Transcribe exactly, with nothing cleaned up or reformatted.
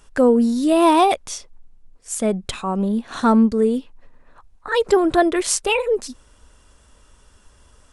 go yet," said Tommy humbly. "I don't understand